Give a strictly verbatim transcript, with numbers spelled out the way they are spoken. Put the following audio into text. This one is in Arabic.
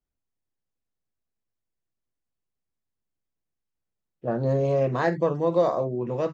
يعني معاك برمجة أو لغات